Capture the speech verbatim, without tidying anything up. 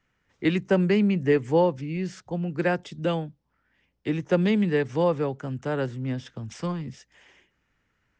Ele também me devolve isso como gratidão. Ele também me devolve, ao cantar as minhas canções,